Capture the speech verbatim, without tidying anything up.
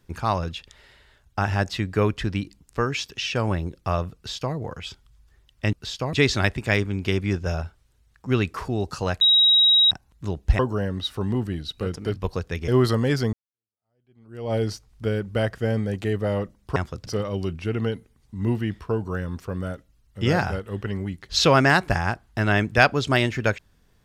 in college, I had to go to the first showing of Star Wars. And Star Jason, I think I even gave you the really cool collection little pen. Programs for movies, but the, the booklet they gave. It was amazing. I didn't realize that back then they gave out pamphlets, a, a legitimate movie program from that, yeah. that, that opening week. So I'm at that, and I'm that was my introduction